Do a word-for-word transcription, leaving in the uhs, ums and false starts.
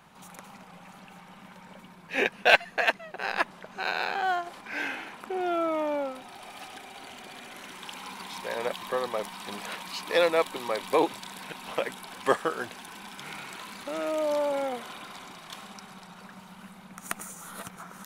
Standing up in front of my, standing up in my boat like burn.